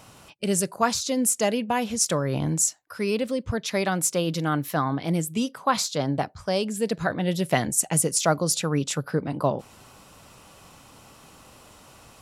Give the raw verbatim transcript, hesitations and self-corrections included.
It is a question studied by historians, creatively portrayed on stage and on film, and is the question that plagues the Department of Defense as it struggles to reach recruitment goals.